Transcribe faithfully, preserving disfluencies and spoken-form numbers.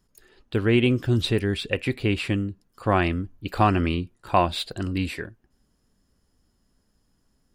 The rating considers education, crime, economy, cost and leisure.